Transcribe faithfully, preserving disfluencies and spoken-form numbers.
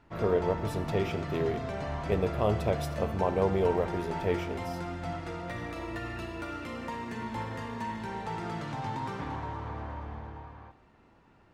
in representation theory in the context of monomial representations.